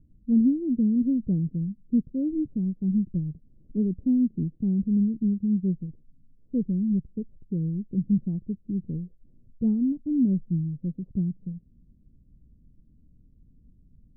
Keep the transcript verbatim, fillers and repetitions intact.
When he regained his dungeon, he threw himself on his bed, where the turnkey found him in the evening visit, sitting with fixed gaze and contracted features, dumb and motionless as a statue.